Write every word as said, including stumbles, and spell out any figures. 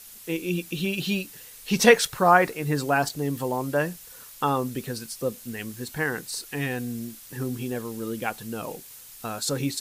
he he he, he takes pride in his last name Valande, um, because it's the name of his parents, and whom he never really got to know. Uh, so he's